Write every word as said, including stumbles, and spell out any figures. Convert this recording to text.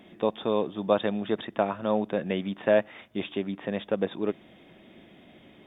to, co zubaře může přitáhnout nejvíce, ještě více než ta bezúrodná